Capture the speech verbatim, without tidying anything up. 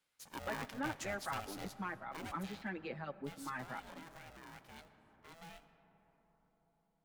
Like, it's not their problem, it's my problem. I'm just trying to get help with my problem.